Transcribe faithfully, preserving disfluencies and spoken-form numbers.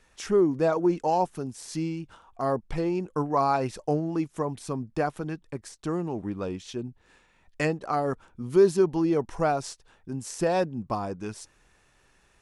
true that we often see our pain arise only from some definite external relation and are visibly oppressed and saddened by this,